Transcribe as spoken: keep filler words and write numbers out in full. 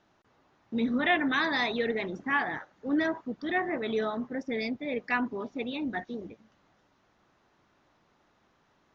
Mejor armada y organizada, una futura rebelión procedente del campo sería imbatible.